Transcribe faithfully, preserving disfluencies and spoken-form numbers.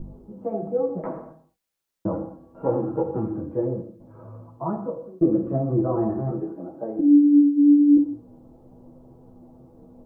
Jane killed him. No, Florence's got beef with Jane. I've got a feeling that Jamie's iron hand is going to save him.